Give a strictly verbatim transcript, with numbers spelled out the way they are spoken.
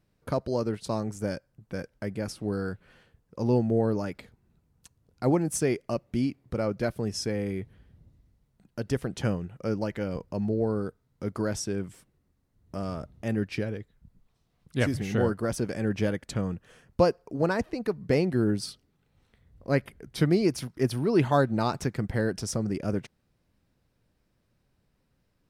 a couple other songs that, that I guess were a little more like, I wouldn't say upbeat, but I would definitely say a different tone, uh, like a, a more aggressive, uh, energetic, yeah, excuse me, sure. more aggressive, energetic tone. But when I think of bangers, like to me, it's it's really hard not to compare it to some of the other.